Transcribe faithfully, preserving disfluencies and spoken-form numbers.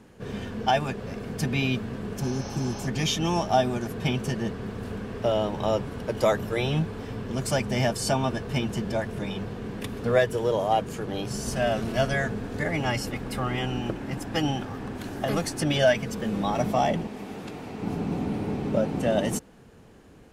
I would, to be to, to traditional, I would have painted it um, a, a dark green. It looks like they have some of it painted dark green. The red's a little odd for me. It's uh, another very nice Victorian. It's been, it looks to me like it's been modified, but uh, it's